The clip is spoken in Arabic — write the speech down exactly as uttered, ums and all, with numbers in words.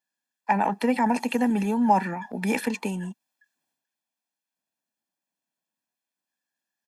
أنا قُلت لِك عملت كده مليون مرّة وبيقفل تاني.